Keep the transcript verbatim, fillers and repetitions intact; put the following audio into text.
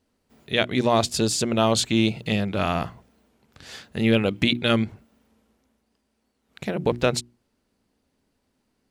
Yeah, you lost to Simonowski, and uh, and you ended up beating him. Kind of whooped on.